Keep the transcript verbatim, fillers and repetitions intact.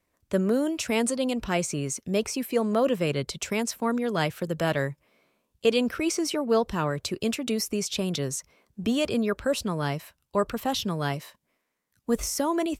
The moon transiting in Pisces makes you feel motivated to transform your life for the better. It increases your willpower to introduce these changes, be it in your personal life or professional life. With so many